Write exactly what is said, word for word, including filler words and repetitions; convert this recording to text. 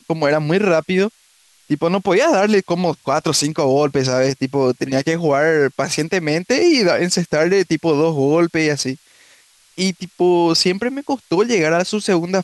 como era muy rápido, tipo, no podías darle como cuatro o cinco golpes, ¿sabes? Tipo, tenía que jugar pacientemente y da- encestarle tipo dos golpes y así. Y tipo, siempre me costó llegar a su segunda